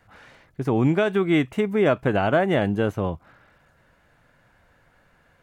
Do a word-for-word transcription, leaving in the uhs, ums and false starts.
그래서 온 가족이 티비 앞에 나란히 앉아서